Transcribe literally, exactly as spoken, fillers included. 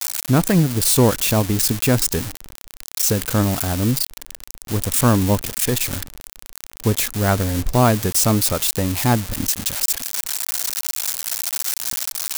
"Nothing of the sort shall be suggested," said Colonel Adams, with a firm look at Fisher, which rather implied that some such thing had been suggested.